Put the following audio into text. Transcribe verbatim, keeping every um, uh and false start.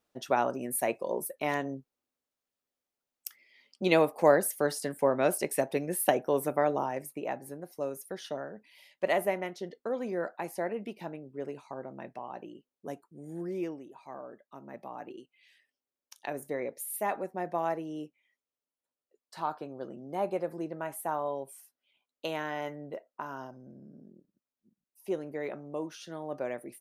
sensuality and cycles. And, you know, of course, first and foremost, accepting the cycles of our lives, the ebbs and the flows for sure. But as I mentioned earlier, I started becoming really hard on my body, like really hard on my body. I was very upset with my body, talking really negatively to myself, and um, feeling very emotional about every